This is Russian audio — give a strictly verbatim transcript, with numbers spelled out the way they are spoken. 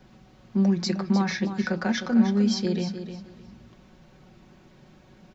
мультик маша и какашка новые серии